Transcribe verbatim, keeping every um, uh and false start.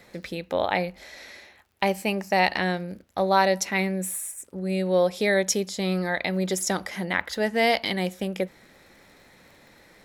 to people. I I think that um, a lot of times we will hear a teaching or and we just don't connect with it. And I think it,